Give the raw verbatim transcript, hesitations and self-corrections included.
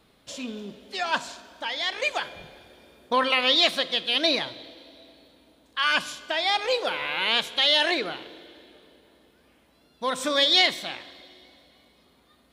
Sintió hasta allá arriba, por la belleza que tenía. Hasta allá arriba, hasta allá arriba, por su belleza.